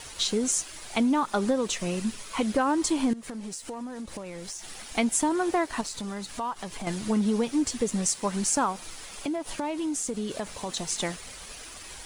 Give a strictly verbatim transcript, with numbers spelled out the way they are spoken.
His, and not a little trade, had gone to him from his former employers, and some of their customers bought of him when he went into business for himself in the thriving city of Colchester.